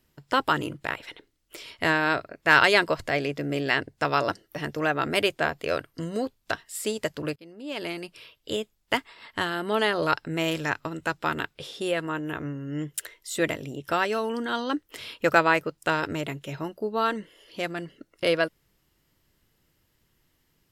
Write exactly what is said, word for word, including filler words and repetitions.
Tapanin päivänä. Tämä ajankohta ei liity millään tavalla tähän tulevaan meditaatioon, mutta siitä tulikin mieleeni, että monella meillä on tapana hieman mm, syödä liikaa joulun alla, joka vaikuttaa meidän kehonkuvaan hieman, ei välttämättä